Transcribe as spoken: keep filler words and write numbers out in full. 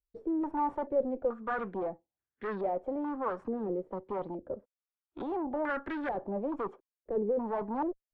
не знал соперников в борьбе. Приятели его знали соперников. Им было приятно видеть, как день за днем